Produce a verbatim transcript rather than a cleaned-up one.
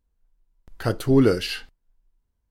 katholisch